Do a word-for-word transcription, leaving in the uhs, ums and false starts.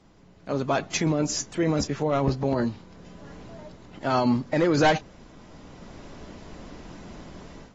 That was about two months, three months before I was born. Um, and it was actually